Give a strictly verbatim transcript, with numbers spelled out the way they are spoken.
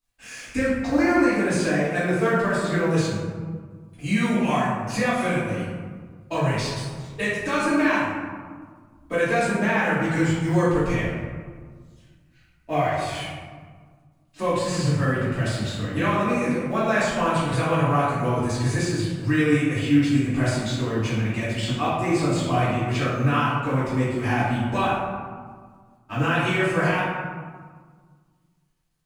They're clearly going to say, and the third person's going to listen, you are definitely a racist. It doesn't matter. But it doesn't matter because you're prepared. All right. Folks, this is a very depressing story. You know, let me, one last sponsor, because I want to rock and roll with this, because this is really a hugely depressing story, which I'm going to get to. Some updates on Spygate, which are not going to make you happy, but I'm not here for happy.